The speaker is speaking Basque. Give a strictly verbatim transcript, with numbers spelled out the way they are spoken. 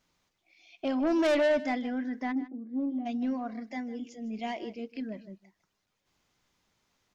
Egun bero eta lehorretan, urrin laino horretan biltzen dira ireki berretan.